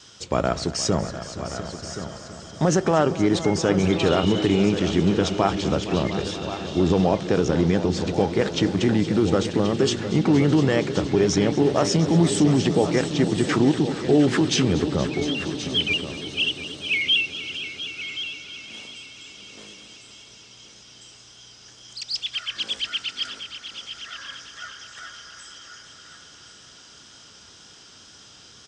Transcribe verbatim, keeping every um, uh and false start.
para a sucção. Mas é claro que eles conseguem retirar nutrientes de muitas partes das plantas. Os homópteras alimentam-se de qualquer tipo de líquidos das plantas, incluindo o néctar, por exemplo, assim como os sumos de qualquer tipo de fruto ou frutinha do campo.